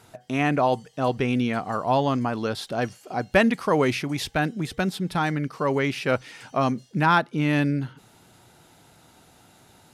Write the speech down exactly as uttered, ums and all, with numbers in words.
and Al- Albania are all on my list. I've I've been to Croatia. We spent we spent some time in Croatia, um, not in